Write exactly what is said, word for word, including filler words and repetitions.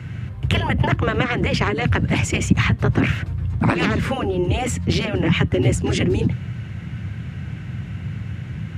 كلمة نقمة ما عندهاش علاقة بإحساسي حتى طرف. يعرفوني الناس، جاونا حتى ناس مجرمين